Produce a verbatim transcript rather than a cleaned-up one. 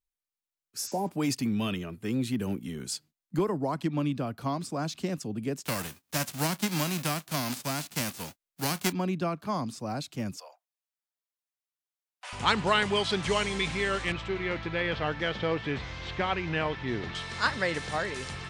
Stop wasting money on things you don't use. Go to rocketmoney.com slash cancel to get started. That's rocketmoney.com slash cancel. rocketmoney.com slash cancel. I'm Brian Wilson. Joining me here in studio today as our guest host is Scotty Nell Hughes. I'm ready to party.